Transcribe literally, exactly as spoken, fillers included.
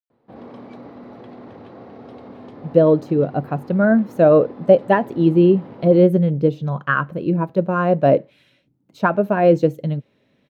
bill to a customer. So th- that's easy. It is an additional app that you have to buy, but Shopify is just an